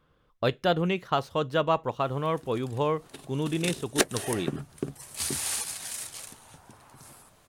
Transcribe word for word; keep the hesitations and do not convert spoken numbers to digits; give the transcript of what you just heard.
অত্যাধুনিক সাজসজ্জা বা প্ৰসাধনৰ পয়োভৰ কোনোদিনেই চকুত নপৰিল